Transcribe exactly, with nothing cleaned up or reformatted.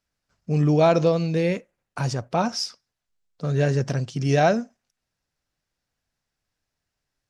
un lugar donde haya paz, donde haya tranquilidad,